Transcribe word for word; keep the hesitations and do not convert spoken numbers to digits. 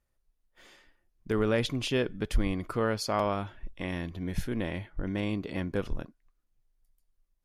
The relationship between Kurosawa and Mifune remained ambivalent.